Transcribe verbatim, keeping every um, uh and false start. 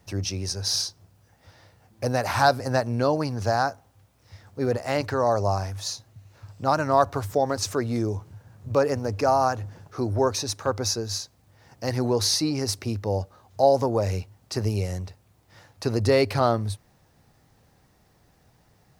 through Jesus. And that have, and that knowing that, we would anchor our lives, not in our performance for you, but in the God who works his purposes and who will see his people all the way to the end, till the day comes